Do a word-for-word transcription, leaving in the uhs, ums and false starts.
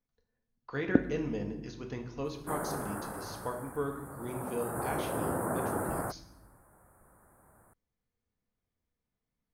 Greater Inman is within close proximity to the Spartanburg-Greenville-Asheville Metroplex.